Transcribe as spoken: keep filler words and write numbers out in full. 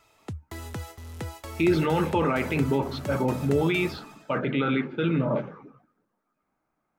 He is known for writing books about movies, particularly film noir.